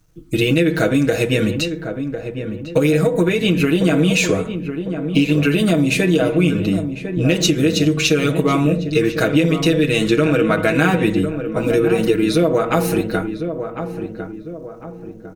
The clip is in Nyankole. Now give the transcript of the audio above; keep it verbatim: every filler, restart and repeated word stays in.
riine ebika bingahe by'emiti. Oireho kuba erindiro ry'enyamaishwa, irindiro ry'enyamaishwa rya Bwindi n'ekibira ekirikukirayo kubamu ebika by'emiti ebirengire omuri magana abiri omuri burengero izooba bwa Afrika.